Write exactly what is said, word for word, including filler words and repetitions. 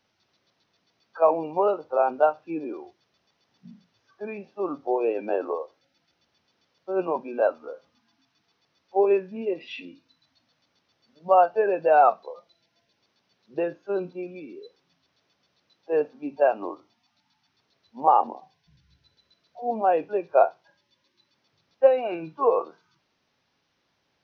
Ca un văr trandafiriu, scrisul poemelor înobilează poezie și zbatere de apă, de sântilie, Tesbiteanul. Mamă, cum ai plecat? Te-ai întors.